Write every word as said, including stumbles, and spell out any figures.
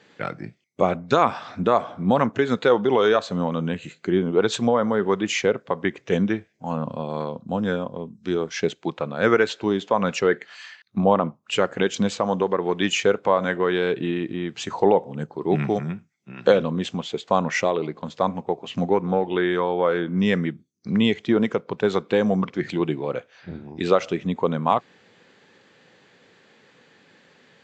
radi. Pa da, da, moram priznati, evo bilo je, ja sam imao nekih kriza, recimo ovaj moj vodič Sherpa, Big Tandy, on, uh, on je bio šest puta na Everestu i stvarno je čovjek, moram čak reći, ne samo dobar vodič Sherpa, nego je i, i psiholog u neku ruku. Mm-hmm. Eno, mi smo se stvarno šalili konstantno koliko smo god mogli, ovaj, nije mi, nije htio nikad potezati temu mrtvih ljudi gore. Mm-hmm. I zašto ih niko ne makne.